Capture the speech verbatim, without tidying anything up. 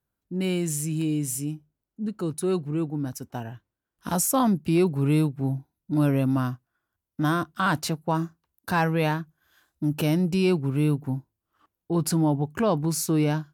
na-ezighi ezi dịka otu egwuregwu metụtara. Asọmpi egwuregwu nwere ma na-achịkwa karịa nke ndị egwuregwu, otu maọbụ klọb so ya